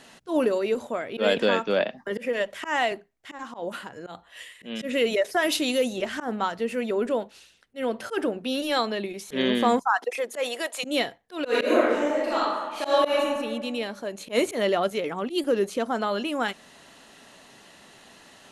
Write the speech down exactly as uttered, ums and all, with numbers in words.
逗留一会儿，因为它就是太太好玩了，就是也算是一个遗憾吧，就是有一种那种特种兵一样的旅行方法，嗯、就是在一个景点逗留一会儿，拍拍照，稍微进行一点点很浅显的了解，然后立刻就切换到了另外。